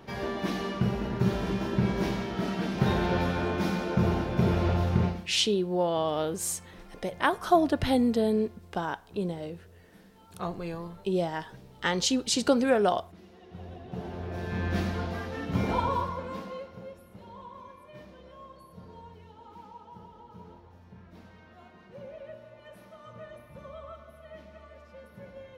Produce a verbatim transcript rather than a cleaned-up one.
She was a bit alcohol dependent, but, you know... Aren't we all? Yeah. And she she's gone through a lot.